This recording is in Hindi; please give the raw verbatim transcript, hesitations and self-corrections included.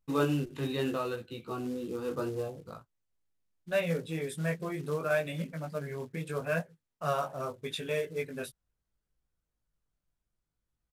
वन ट्रिलियन डॉलर की इकोनॉमी जो है बन जाएगा। नहीं जी, इसमें कोई दो राय नहीं कि मतलब यूपी जो है आ, आ, पिछले एक दस